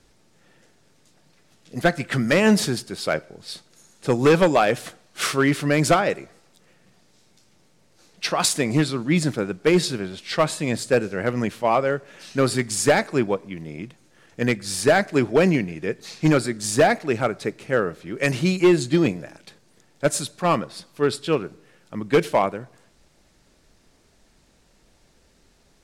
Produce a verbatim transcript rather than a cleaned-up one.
In fact, he commands his disciples to live a life free from anxiety. Trusting, here's the reason for that. The basis of it is trusting instead that their Heavenly Father knows exactly what you need and exactly when you need it. He knows exactly how to take care of you, and he is doing that. That's his promise for his children. I'm a good father.